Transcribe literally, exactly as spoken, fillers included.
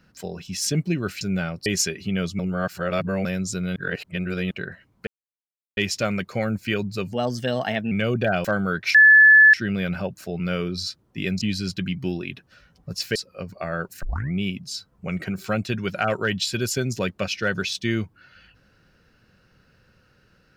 He simply refuses now to face it. He knows Milner lands in under the enter. Based on the cornfields of Wellsville, I have no doubt farmer extremely unhelpful knows the inn uses to be bullied. Let's face of our needs. When confronted with outraged citizens like bus driver Stu,